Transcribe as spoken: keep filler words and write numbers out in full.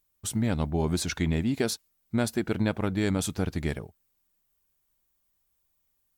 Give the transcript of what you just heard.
mėnuo buvo visiškai nevykęs, mes taip ir nepradėjome sutarti geriau.